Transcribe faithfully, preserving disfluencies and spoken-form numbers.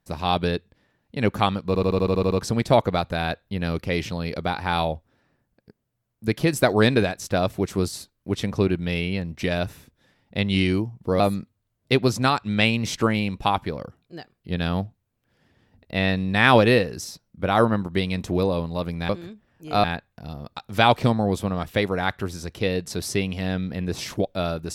The Hobbit, you know, comic books, and we talk about that, you know, occasionally about how the kids that were into that stuff, which was which included me and Jeff and you, bro, um, it was not mainstream popular. No. You know? And now it is. But I remember being into Willow and loving that. Mm-hmm. Yeah. Uh, uh, Val Kilmer was one of my favorite actors as a kid, so seeing him in this uh, this